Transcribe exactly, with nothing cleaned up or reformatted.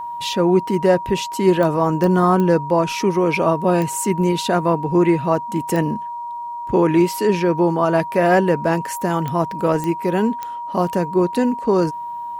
شوتی ده پشتی رواندنا لباشو روژاوای سیدنی شوا بهوری هات دیتن. پولیس جبو مالکه لبنکستان هات گازی کرن هات گوتن که